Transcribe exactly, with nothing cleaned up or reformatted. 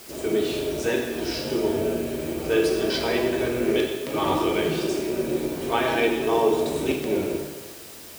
für mich Selbstbestimmung, selbst entscheiden können mit Spracherecht. Freiheit braucht Frieden.